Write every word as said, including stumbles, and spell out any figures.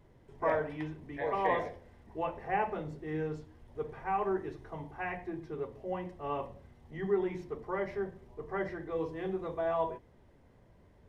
prior yeah. to use it, because what happens is the powder is compacted to the point of you release the pressure, the pressure goes into the valve.